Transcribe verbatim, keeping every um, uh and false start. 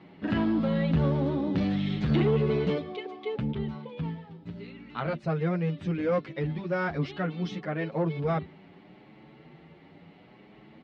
Arratsaldeon entzuleok, heldu da euskal musikaren ordua.